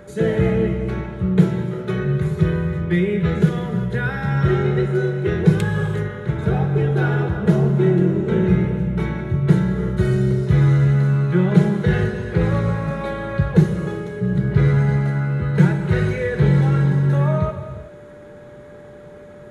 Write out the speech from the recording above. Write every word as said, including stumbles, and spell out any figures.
Say, baby's on the time, baby's looking out, talking about walking away. Don't let go, got to give it one more.